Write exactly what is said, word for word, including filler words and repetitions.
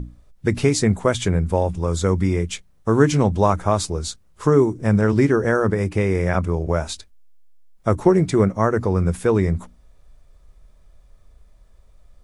The case in question involved Los O B H, original block hustlers, crew, and their leader Arab aka Abdul West. According to an article in the Philly Inquirer,